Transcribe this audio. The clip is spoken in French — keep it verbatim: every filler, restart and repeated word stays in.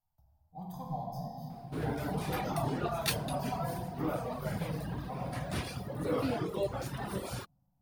Autrement dit,